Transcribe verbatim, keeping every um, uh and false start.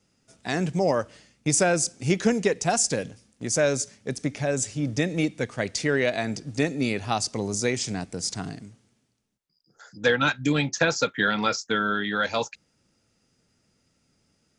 And more. He says he couldn't get tested. He says it's because he didn't meet the criteria and didn't need hospitalization at this time. They're not doing tests up here unless they're you're a health